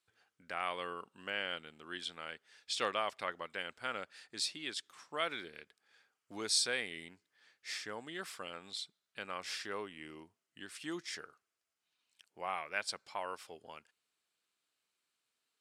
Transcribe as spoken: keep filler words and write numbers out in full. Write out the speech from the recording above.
dollar man. And the reason I started off talking about Dan Penna is he is credited with saying, show me your friends and I'll show you your future. Wow, that's a powerful one.